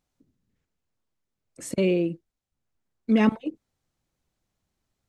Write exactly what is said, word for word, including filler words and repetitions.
Sei. Minha mãe,